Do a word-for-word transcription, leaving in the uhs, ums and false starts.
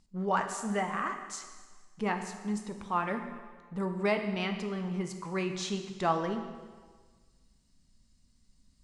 "What's that?" gasped Mister Potter, the red mantling his gray cheek dully.